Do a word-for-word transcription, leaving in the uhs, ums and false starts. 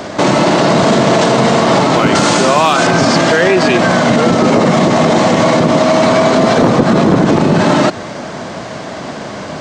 Oh my god, this is crazy.